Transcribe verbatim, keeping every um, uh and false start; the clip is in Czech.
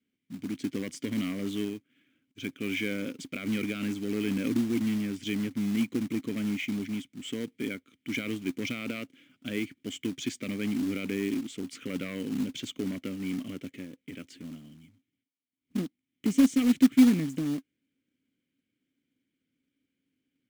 budu citovat z toho nálezu, řekl, že správní orgány zvolily neodůvodněně zřejmě ten nejkomplikovanější možný způsob, jak tu žádost vypořádat, a jejich postup při stanovení úhrady soud shledal nepřezkoumatelným, ale také iracionálním. No, ty ses ale v tu chvíli nevzdal.